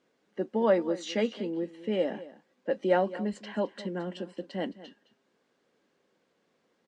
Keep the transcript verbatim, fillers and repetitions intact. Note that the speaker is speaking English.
The boy was shaking with fear, but the alchemist helped him out of the tent.